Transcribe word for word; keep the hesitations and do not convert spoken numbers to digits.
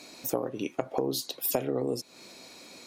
Authority opposed federalism.